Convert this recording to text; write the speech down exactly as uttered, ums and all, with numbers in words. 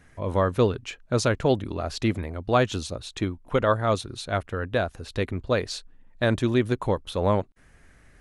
of our village, as I told you last evening, obliges us to quit our houses after a death has taken place, and to leave the corpse alone.